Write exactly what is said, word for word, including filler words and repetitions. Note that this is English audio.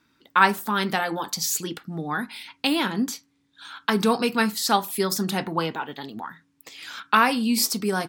I find that I want to sleep more, and I don't make myself feel some type of way about it anymore. I used to be like,